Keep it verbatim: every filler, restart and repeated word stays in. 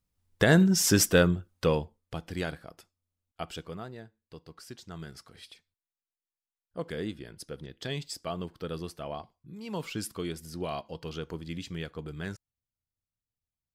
Ten system to patriarchat, a przekonanie to toksyczna męskość. Okej, okay, więc pewnie część z panów, która została, mimo wszystko jest zła o to, że powiedzieliśmy jakoby męskość.